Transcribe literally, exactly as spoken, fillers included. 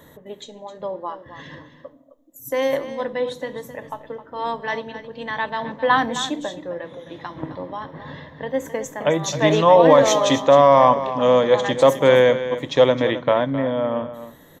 Republicii Moldova. Se vorbește despre faptul că Vladimir Putin ar avea un plan și pentru Republica Moldova. Credeți că este aici din pericol? nou aș cita, aș cita pe oficiali americani